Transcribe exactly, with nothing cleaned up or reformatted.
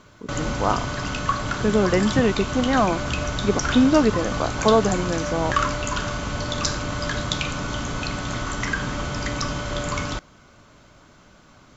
어쩌는 거야. 그래서 렌즈를 이렇게 끼면 이게 막 분석이 되는 거야. 걸어 다니면서.